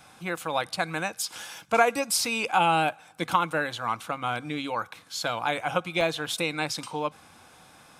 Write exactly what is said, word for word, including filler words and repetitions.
here for like ten minutes, but I did see uh, the Converys are on from uh, New York, so I, I hope you guys are staying nice and cool up.